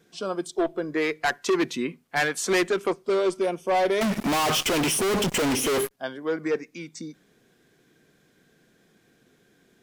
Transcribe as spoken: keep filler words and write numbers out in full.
of its open day activity, and it's slated for Thursday and Friday, March twenty-fourth to twenty-fifth, and it will be at the E T